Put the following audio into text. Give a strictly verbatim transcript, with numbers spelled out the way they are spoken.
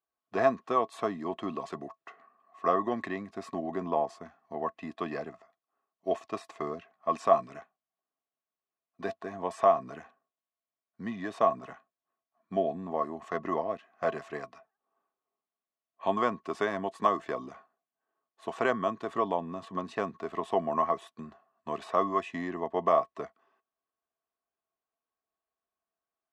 Det hendte at Søye tulla seg bort, flaug omkring til snogen la seg og var tid til jerv, oftest før eller senere. Dette var senere, mye senere. Månen var jo februar, herrefred. Han ventet seg mot Snaufjellet, så fremment fra landet som en kjente fra sommeren og høsten, når sau og kyr var på bete.